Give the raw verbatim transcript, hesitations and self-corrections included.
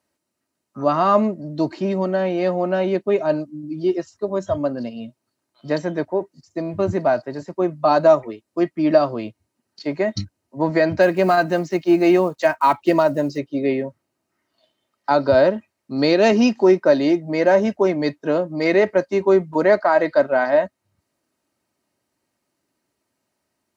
वहाँ हम दुखी होना, ये होना, ये कोई अन ये इसका कोई संबंध नहीं है। जैसे देखो सिंपल सी बात है, जैसे कोई बाधा हुई, कोई पीड़ा हुई, ठीक है? वो व्यंतर के माध्यम से की गई हो, चाहे आपके माध्यम से की गई हो। अगर मेरा ही कोई कलीग, मेरा ही कोई मित्र मेरे प्रति कोई बुरा कार्य कर रहा है